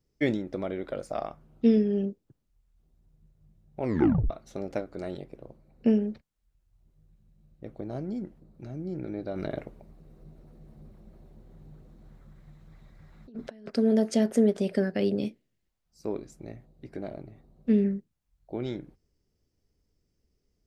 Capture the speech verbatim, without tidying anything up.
じゅうにん泊まれるからさ、うん本来はそんな高くないんやけど。うん。うん。いや、これ何人、何人の値段なんやろ。いっぱいお友達集めていくのがいいね。そうですね。行くならね。うん。ごにん、